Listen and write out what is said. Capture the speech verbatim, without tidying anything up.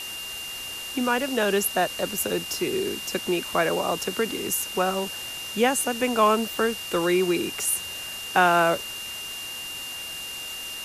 You might have noticed that episode two took me quite a while to produce. Well, yes, I've been gone for three weeks. Uh,